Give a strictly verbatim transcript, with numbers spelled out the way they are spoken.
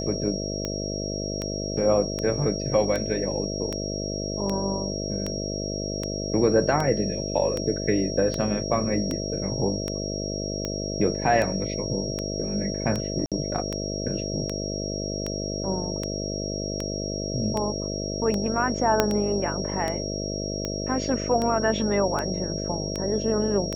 我就就要就要就要弯着腰走。哦，嗯，如果再大一点就好了，就可以在上面放个椅子，然后有太阳的时候在那边看书啥，看书。哦，嗯，我我姨妈家的那个阳台，它是封了，但是没有完全封，它就是用那种